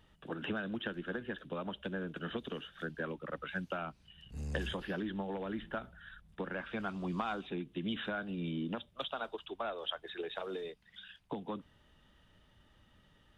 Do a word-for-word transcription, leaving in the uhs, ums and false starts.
por encima de muchas diferencias que podamos tener entre nosotros frente a lo que representa el socialismo globalista, pues reaccionan muy mal, se victimizan y no, no están acostumbrados a que se les hable con... con